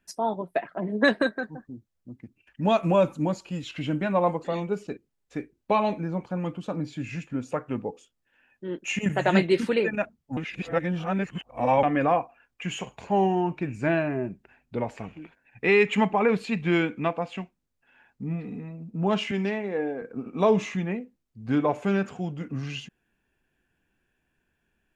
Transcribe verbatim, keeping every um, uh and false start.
C'est pas en refaire. Ok, ok. Moi, moi, moi, ce qui, ce que j'aime bien dans la boxe thaïlandaise, c'est, c'est pas l'en- les entraînements et tout ça, mais c'est juste le sac de boxe. Mm. Tu Ça permet viens de tout défouler. éner- Ah, mais là, tu sors tranquille, zen de la salle. Mm. Et tu m'as parlé aussi de natation. M- Moi, je suis né, euh, là où je suis né, de la fenêtre où, de- où je suis